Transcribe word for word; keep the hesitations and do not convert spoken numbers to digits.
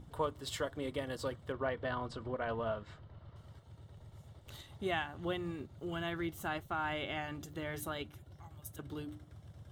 quote that struck me again as like the right balance of what I love. Yeah, when when I read sci-fi and there's like almost a blue